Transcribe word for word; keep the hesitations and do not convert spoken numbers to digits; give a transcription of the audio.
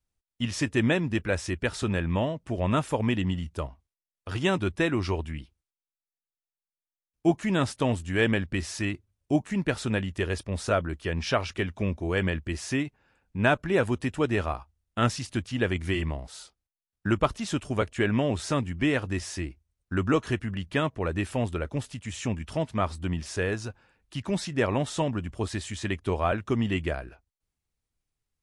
Il s'était même déplacé personnellement pour en informer les militants. Rien de tel aujourd'hui. Aucune instance du M L P C, aucune personnalité responsable qui a une charge quelconque au M L P C n'a appelé à voter Touadéra, insiste-t-il avec véhémence. Le parti se trouve actuellement au sein du B R D C, le Bloc républicain pour la défense de la Constitution du trente mars deux mille seize, qui considère l'ensemble du processus électoral comme illégal.